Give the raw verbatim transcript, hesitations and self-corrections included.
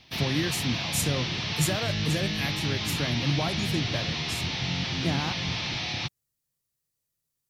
four years from now. So is that a, is that an accurate trend? And why do you think that is? Yeah.